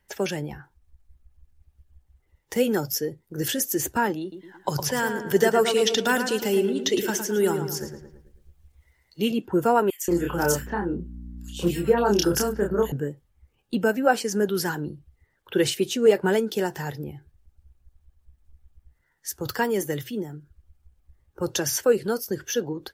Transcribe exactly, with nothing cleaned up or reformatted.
tworzenia. Tej nocy, gdy wszyscy spali, ocean wydawał się jeszcze bardziej tajemniczy i fascynujący. Lili pływała między koralowcami, podziwiała migotące ryby i bawiła się z meduzami, które świeciły jak maleńkie latarnie. Spotkanie z delfinem. Podczas swoich nocnych przygód